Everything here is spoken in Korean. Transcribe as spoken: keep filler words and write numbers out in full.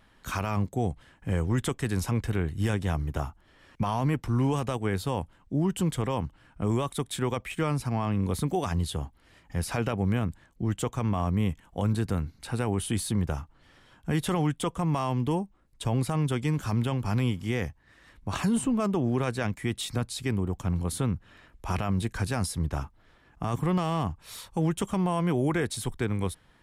가라앉고 울적해진 상태를 이야기합니다. 마음이 불루하다고 해서 우울증처럼 의학적 치료가 필요한 상황인 것은 꼭 아니죠. 살다 보면 울적한 마음이 언제든 찾아올 수 있습니다. 이처럼 울적한 마음도 정상적인 감정 반응이기에 한순간도 우울하지 않기 위해 지나치게 노력하는 것은 바람직하지 않습니다. 아, 그러나 울적한 마음이 오래 지속되는 것,